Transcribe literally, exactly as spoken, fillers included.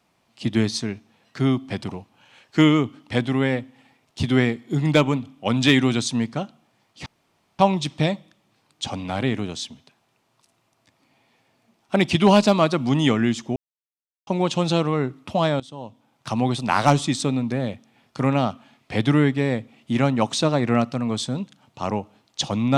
기도했을 그 베드로, 그 베드로의 기도의 응답은 언제 이루어졌습니까? 형 집행 전날에 이루어졌습니다. 아니, 기도하자마자 문이 열리고 성공 천사를 통하여서 감옥에서 나갈 수 있었는데, 그러나 베드로에게 이런 역사가 일어났다는 것은 바로 전날